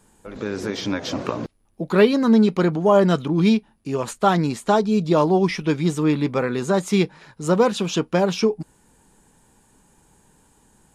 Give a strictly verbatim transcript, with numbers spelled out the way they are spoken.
Україна нині перебуває на другій і останній стадії діалогу щодо візової лібералізації, завершивши першу